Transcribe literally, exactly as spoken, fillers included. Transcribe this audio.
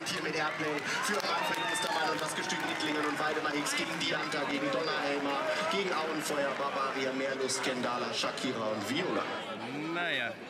Hier mit Airplay für Manfred Westermann und das Gestüt Nittlingen und Weidemar Hicks gegen Dianta, gegen Donnerhelmer, gegen Auenfeuer, Bavaria, Meerlust, Kendala, Shakira und Viola. Naja.